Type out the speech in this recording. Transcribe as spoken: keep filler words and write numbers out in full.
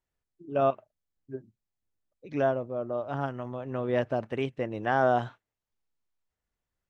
Lo, claro, pero lo- ajá, no, me- no voy a estar triste ni nada.